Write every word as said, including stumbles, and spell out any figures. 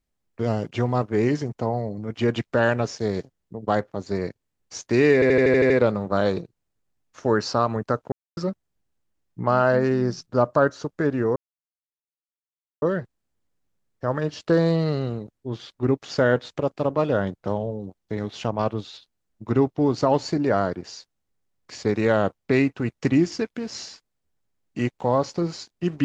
ah, de uma vez, então no dia de perna você não vai fazer esteira, não vai forçar muita coisa, Entendi. mas da parte superior, realmente tem os grupos certos para trabalhar. Então, tem os chamados grupos auxiliares, que seria peito e tríceps, e costas e